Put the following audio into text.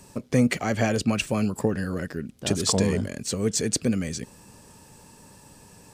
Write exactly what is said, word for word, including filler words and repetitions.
think I've had as much fun recording a record That's to this cool, day, man. man. So it's it's been amazing.